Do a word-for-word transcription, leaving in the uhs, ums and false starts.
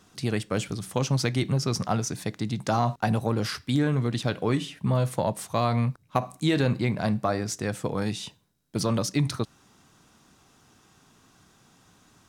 direkt beispielsweise Forschungsergebnisse. Das sind alles Effekte, die da eine Rolle spielen. Würde ich halt euch mal vorab fragen, habt ihr denn irgendeinen Bias, der für euch besonders interessant ist?